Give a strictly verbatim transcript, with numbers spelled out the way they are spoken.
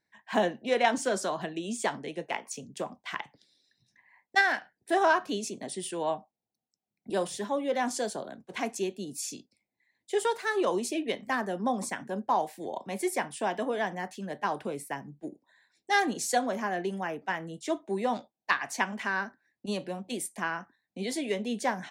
很月亮射手很理想的一个感情状态。那最后要提醒的是说，有时候月亮射手的人不太接地气，就是说他有一些远大的梦想跟抱负哦，每次讲出来都会让人家听得倒退三步。那你身为他的另外一半，你就不用打枪他，你也不用 diss 他，你就是原地站好，